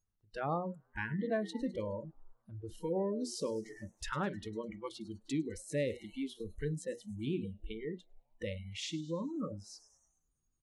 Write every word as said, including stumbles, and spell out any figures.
The dog bounded out of the door, and before the soldier had time to wonder what he would do or say if the beautiful princess really appeared, there she was.